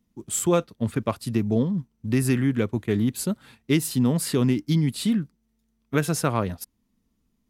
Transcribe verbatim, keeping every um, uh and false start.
soit on fait partie des bons, des élus de l'Apocalypse, et sinon, si on est inutile, ben ça ne sert à rien.